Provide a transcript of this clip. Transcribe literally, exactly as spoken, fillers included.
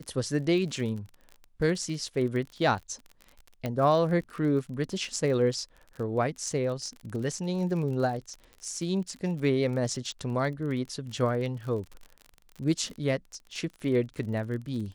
It was the Daydream, Percy's favorite yacht, and all her crew of British sailors, her white sails glistening in the moonlight, seemed to convey a message to Marguerite of joy and hope, which yet she feared could never be.